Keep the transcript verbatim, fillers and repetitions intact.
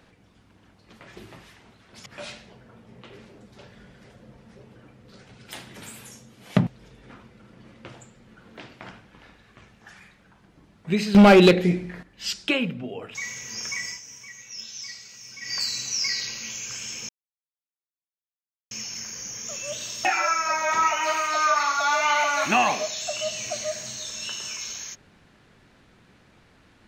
This is my electric skateboard. No!